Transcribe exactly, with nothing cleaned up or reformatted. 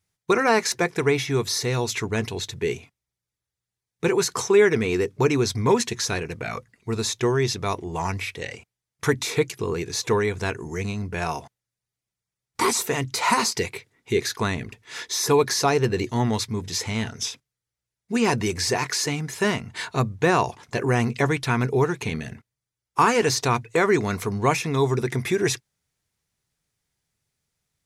What did I expect the ratio of sales to rentals to be? But it was clear to me that what he was most excited about were the stories about launch day, particularly the story of that ringing bell. "That's fantastic!" he exclaimed, so excited that he almost moved his hands. We had the exact same thing, a bell that rang every time an order came in. I had to stop everyone from rushing over to the computers.